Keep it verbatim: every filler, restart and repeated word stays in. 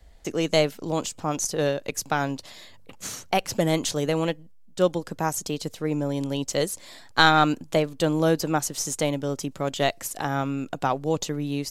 Basically, they've launched plans to expand exponentially. They want to double capacity to three million litres. Um, they've done loads of massive sustainability projects um, about water reuse.